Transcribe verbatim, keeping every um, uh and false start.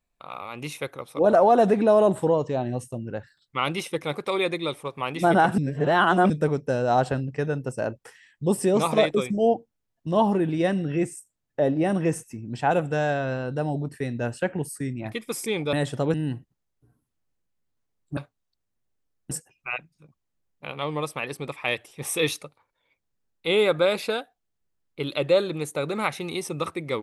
آه، ما عنديش فكره ولا بصراحه. ولا دجله ولا الفرات يعني يا اسطى من الاخر. ما عنديش فكره، انا كنت اقول يا دجله الفرات، ما عنديش ما انا فكره عارف بصراحه. لا انا انت كنت عشان كده انت سالت. بص يا نهر اسطى ايه طيب؟ اسمه نهر اليانغست. اليانغستي، مش عارف ده ده موجود فين، ده شكله الصين يعني. اكيد في الصين ده. ماشي طب مم. اسال. انا اول مره اسمع الاسم ده في حياتي بس قشطه. ايه يا باشا الاداه اللي بنستخدمها عشان نقيس الضغط الجوي؟